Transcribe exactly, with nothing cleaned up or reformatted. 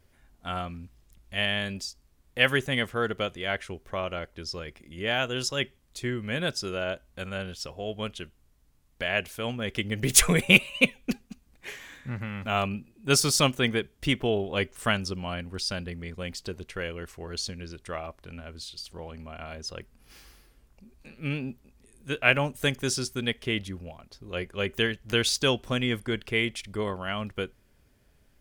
Um, and everything I've heard about the actual product is like, yeah, there's like two minutes of that, and then it's a whole bunch of bad filmmaking in between. mm-hmm. Um, this was something that people, like friends of mine, were sending me links to the trailer for as soon as it dropped, and I was just rolling my eyes like, mm, th- I don't think this is the Nick Cage you want. Like, like there, there's still plenty of good Cage to go around, but